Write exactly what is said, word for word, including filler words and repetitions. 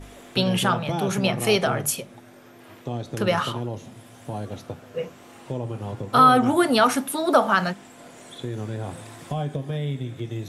冰上面都是免费的，而且特别好。对，呃，如果你要是租的话呢？